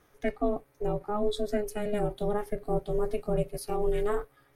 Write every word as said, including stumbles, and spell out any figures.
daukagun zuzentzaile ortografiko automatikorik ezagunena